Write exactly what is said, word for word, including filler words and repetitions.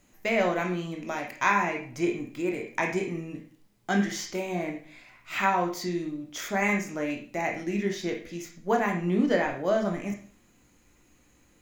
failed, I mean, like, I didn't get it. I didn't understand how to translate that leadership piece, what I knew that I was on the inside.